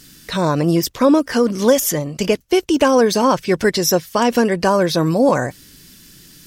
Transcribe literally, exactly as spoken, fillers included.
com and use promo code LISTEN to get fifty dollars off your purchase of five hundred dollars or more.